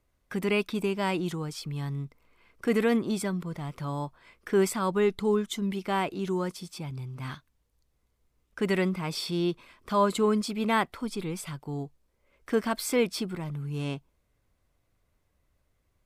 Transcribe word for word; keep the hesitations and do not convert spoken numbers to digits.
그들의 기대가 이루어지면 그들은 이전보다 더 그 사업을 도울 준비가 이루어지지 않는다. 그들은 다시 더 좋은 집이나 토지를 사고 그 값을 지불한 후에